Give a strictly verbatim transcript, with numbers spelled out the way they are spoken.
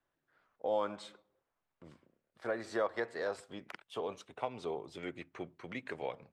Und vielleicht ist sie auch jetzt erst wie zu uns gekommen, so, so wirklich pu publik geworden.